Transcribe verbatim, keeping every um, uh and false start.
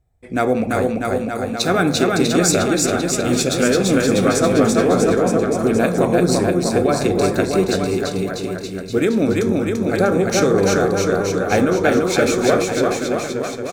nabo mukayi cyaba nikyesa inshashara yo mu basabwa kwenda kwahoze watetekateka buri muntu atari kushorora I know I know shashura